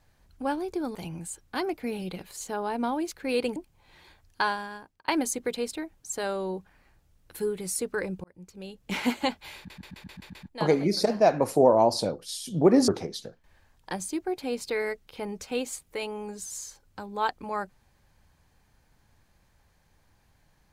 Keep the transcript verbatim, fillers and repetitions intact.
Well, I do things. I'm a creative, so I'm always creating. Uh, I'm a super taster, so food is super important to me. Okay, you said that before also. What is a taster? A super taster can taste things a lot more